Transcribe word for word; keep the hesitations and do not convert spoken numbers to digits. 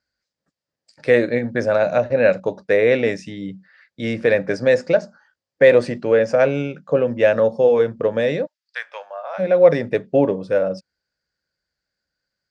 que empiezan a, a generar cócteles y, y diferentes mezclas, pero si tú ves al colombiano joven promedio, te toma el aguardiente puro, o sea,